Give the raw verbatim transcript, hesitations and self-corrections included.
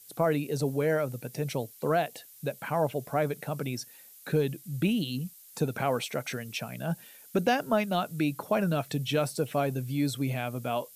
His party is aware of the potential threat that powerful private companies could be to the power structure in China, but that might not be quite enough to justify the views we have about